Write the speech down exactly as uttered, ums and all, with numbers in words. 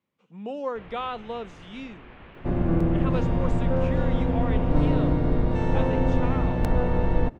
more God loves you, and how much more secure you are in Him as a child.